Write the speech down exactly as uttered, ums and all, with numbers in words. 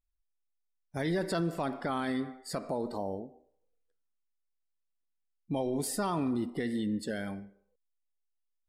喺一真法界十部圖，冇生滅嘅現象。